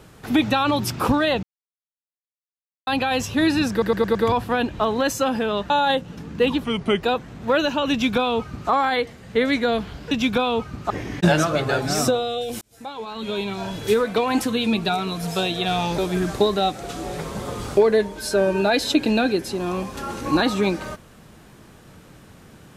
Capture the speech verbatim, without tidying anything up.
McDonald's crib. Fine guys, here's his girlfriend, Alyssa Hill. Hi, thank you for the pickup. Where the hell did you go? All right, here we go. Did you go? That's me, no. So, about a while ago, you know, we were going to leave McDonald's, but, you know, over here pulled up, ordered some nice chicken nuggets, you know, nice drink.